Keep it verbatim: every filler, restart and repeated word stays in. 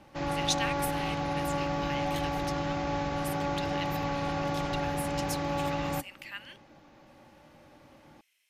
sehr stark sein oder sie haben Heilkräfte. Es gibt auch ein Familienmitglied, was die Zukunft voraussehen kann.